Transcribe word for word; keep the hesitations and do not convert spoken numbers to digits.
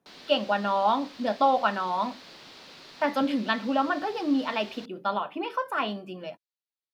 เก่งกว่าน้องเดี๋ยวโตกว่าน้องแต่จนถึงรันทดแล้วมันก็ยังมีอะไรผิดอยู่ตลอดพี่ไม่เข้าใจจริงๆเลยอะ